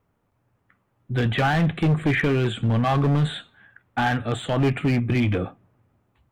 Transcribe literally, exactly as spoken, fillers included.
The giant kingfisher is monogamous and a solitary breeder.